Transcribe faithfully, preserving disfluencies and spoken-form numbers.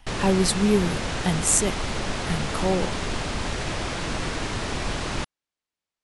I was weary and sick and cold.